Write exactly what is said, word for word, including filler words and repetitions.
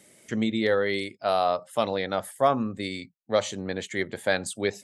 intermediary, uh, funnily enough, from the Russian Ministry of Defense with